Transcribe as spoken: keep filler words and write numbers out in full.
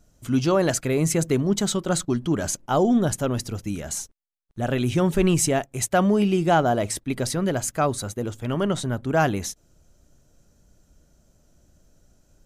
Influyó en las creencias de muchas otras culturas, aún hasta nuestros días. La religión fenicia está muy ligada a la explicación de las causas de los fenómenos naturales